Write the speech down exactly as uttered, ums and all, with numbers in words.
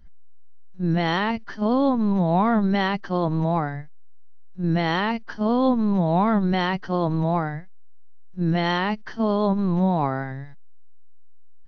Macklemore, Macklemore, Macklemore, Macklemore, Macklemore.